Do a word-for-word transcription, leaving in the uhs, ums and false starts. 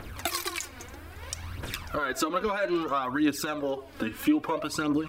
All right, so I'm gonna go ahead and uh, reassemble the fuel pump assembly.